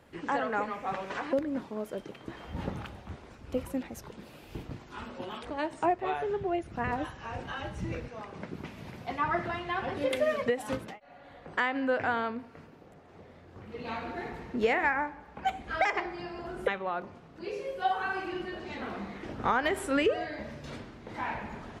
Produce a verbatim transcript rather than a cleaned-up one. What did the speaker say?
I don't know. Building the halls of Dixon High School. Class. Alright, passing the boys' class. And now we're going down the kitchen. This is. I'm the um. Videographer. Yeah. My vlog. We should so have a YouTube channel. Honestly.